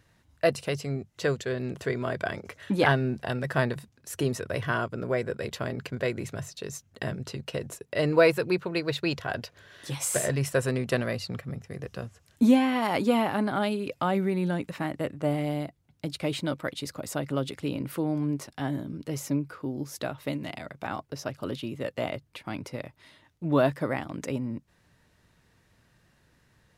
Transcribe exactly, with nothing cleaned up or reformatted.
educating children through MyBank yeah. and, and the kind of schemes that they have and the way that they try and convey these messages um, to kids in ways that we probably wish we'd had. Yes. But at least there's a new generation coming through that does. Yeah, yeah. And I, I really like the fact that their educational approach is quite psychologically informed. Um, there's some cool stuff in there about the psychology that they're trying to work around in